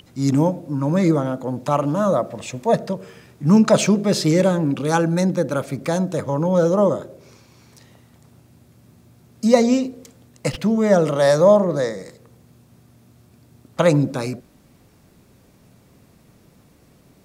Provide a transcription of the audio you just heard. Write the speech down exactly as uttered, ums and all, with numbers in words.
Y no, no me iban a contar nada, por supuesto. Nunca supe si eran realmente traficantes o no de droga. Y allí estuve alrededor de treinta y